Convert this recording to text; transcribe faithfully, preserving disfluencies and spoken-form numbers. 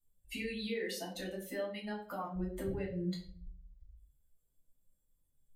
few years after the filming of Gone with the Wind.